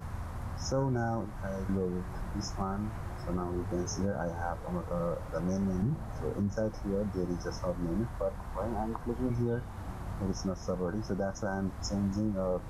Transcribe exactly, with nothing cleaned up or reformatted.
So now if I go with this one, so now you can see here I have uh, the main menu. So inside here there is a sub menu, but when I'm clicking here it is not subverting, so that's why I'm changing or